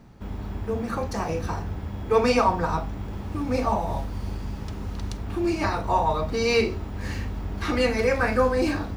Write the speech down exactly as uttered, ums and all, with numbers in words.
ดวงไม่เข้าใจค่ะดวงไม่ยอมรับดวงไม่ออกดวงไม่อยากออกอะพี่ทำยังไงได้ไหมดวงไม่อยาก